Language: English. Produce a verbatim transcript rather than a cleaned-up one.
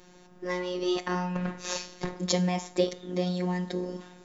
like maybe um gymnastic, then you want to